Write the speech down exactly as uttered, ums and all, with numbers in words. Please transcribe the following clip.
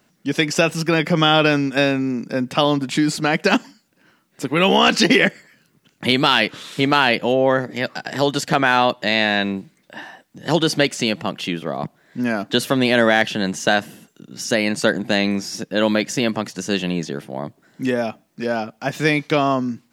You think Seth is going to come out and, and, and tell him to choose SmackDown? It's like, we don't want you here. He might. He might. Or he'll, he'll just come out and he'll just make C M Punk choose Raw. Yeah. Just from the interaction and Seth saying certain things, it'll make C M Punk's decision easier for him. Yeah. Yeah. I think um,